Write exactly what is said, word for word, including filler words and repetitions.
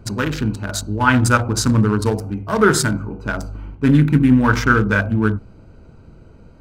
isolation test lines up with some of the results of the other central test, then you can be more assured that you were